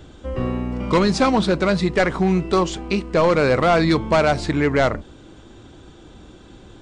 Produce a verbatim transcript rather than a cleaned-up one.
Comenzamos a transitar juntos esta hora de radio para celebrar